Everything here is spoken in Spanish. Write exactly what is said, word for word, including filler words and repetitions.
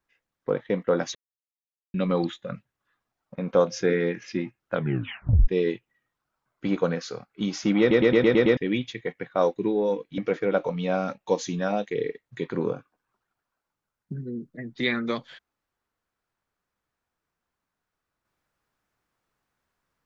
Por ejemplo, las no me gustan. Entonces, sí, también te pique con eso. Y si bien, bien, bien, bien, bien, ceviche, que es pescado crudo, y prefiero la comida cocinada que, que cruda. Mm, entiendo.